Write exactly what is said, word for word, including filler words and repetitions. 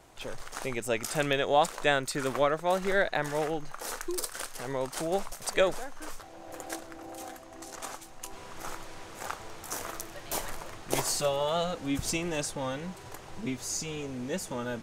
Sure. I think it's like a ten minute walk down to the waterfall here, Emerald, Emerald Pool. Let's go. We saw, we've seen this one. We've seen this one,